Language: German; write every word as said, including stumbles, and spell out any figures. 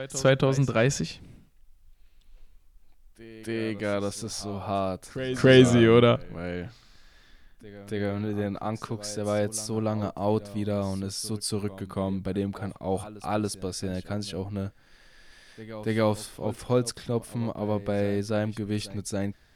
zwanzig dreißig. Digga, das ist so hart. Crazy, Crazy oder? Weil, Digga, wenn du den anguckst, der war jetzt so lange out wieder und ist so zurückgekommen. Bei dem kann auch alles passieren. Er kann sich auch eine Digga auf, auf Holz klopfen, aber bei seinem Gewicht mit seinen